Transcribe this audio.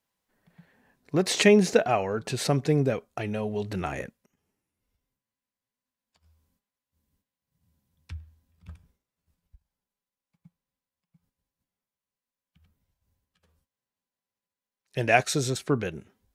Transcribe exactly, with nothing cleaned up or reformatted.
Let's change the hour to something that I know will deny it. And access is forbidden.